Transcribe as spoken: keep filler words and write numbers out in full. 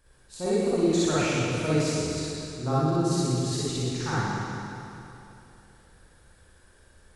Save for the expression of faces, London seemed a city of tramp.